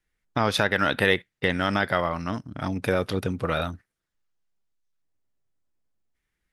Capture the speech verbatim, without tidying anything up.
Ah, o sea, que no, que, que no han acabado, ¿no? Aún queda otra temporada.